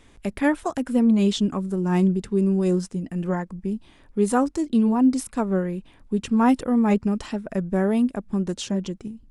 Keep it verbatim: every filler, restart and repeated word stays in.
A careful examination of the line between Willesden and Rugby resulted in one discovery which might or might not have a bearing upon the tragedy.